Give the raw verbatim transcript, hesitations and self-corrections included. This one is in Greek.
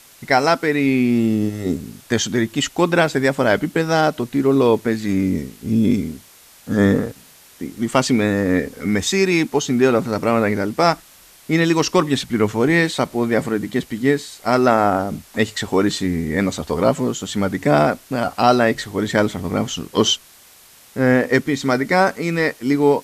καλά περί εσωτερικής κόντρα σε διάφορα επίπεδα, το τι ρόλο παίζει η, ε, η φάση με, με Siri, πώς συνδέονται αυτά τα πράγματα κτλ. Είναι λίγο σκόρπιες οι πληροφορίες από διαφορετικές πηγές, άλλα έχει ξεχωρίσει ένας αυτογράφος ως σημαντικά, άλλα έχει ξεχωρίσει άλλος αυτογράφος ως ε, επίσης σημαντικά. Είναι λίγο